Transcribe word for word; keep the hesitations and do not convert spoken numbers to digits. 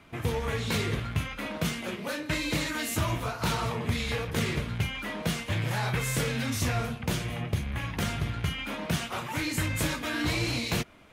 for a year. And when the year is over, I'll reappear and have a solution, a reason to believe.